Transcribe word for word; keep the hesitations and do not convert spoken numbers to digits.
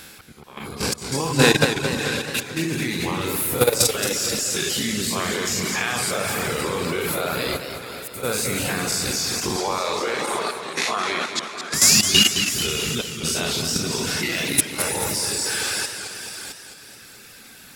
Well, no, clearly one of the first places that humans migrating out of Africa with a first encounters the wild red climate, the national symbol, yeah,